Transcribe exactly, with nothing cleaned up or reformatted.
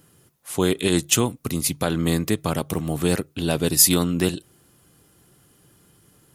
Fue hecho principalmente para promover la versión del